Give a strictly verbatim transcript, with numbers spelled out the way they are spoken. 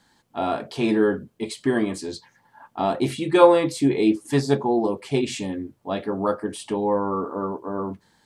uh, catered experiences. Uh, if you go into a physical location like a record store or, or